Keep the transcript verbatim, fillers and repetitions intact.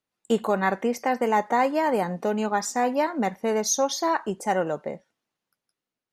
Y con artistas de la talla de Antonio Gasalla, Mercedes Sosa y Charo López.